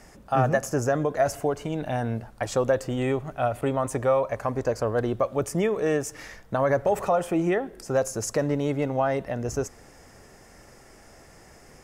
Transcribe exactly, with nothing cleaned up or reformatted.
Uh, mm-hmm. That's the ZenBook S fourteen, and I showed that to you uh, three months ago at Computex already. But what's new is now I got both colors for you here. So that's the Scandinavian white, and this is